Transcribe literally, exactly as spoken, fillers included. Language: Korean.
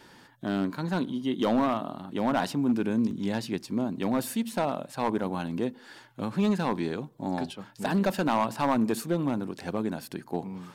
음, 항상 이게 영화, 영화를 아신 분들은 이해하시겠지만 영화 수입사 사업이라고 하는 게 어, 흥행 사업이에요. 어, 그렇죠. 싼 값에 나와 사왔는데 수백만으로 대박이 날 수도 있고 음.